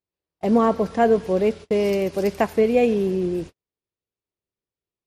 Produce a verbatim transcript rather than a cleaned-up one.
hemos apostado por este, por esta feria y